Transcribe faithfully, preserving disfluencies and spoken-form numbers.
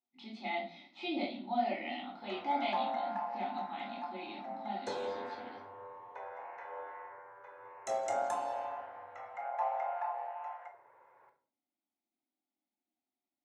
之前去野营过的人可以带带你们，这样的话你可以很快的学习起来。